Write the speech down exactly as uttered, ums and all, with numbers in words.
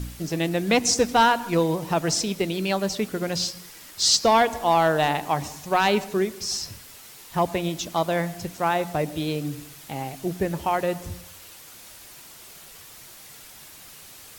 And in the midst of that, you'll have received an email this week. We're going to start our uh, our Thrive groups, helping each other to thrive by being uh, open-hearted,